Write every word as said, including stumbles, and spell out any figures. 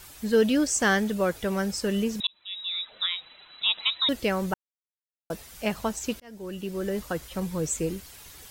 যদিও চান্দ বৰ্তমান চল্লিছ তেওঁ এষষ্ঠিটা গ'ল দিবলৈ সক্ষম হৈছিল।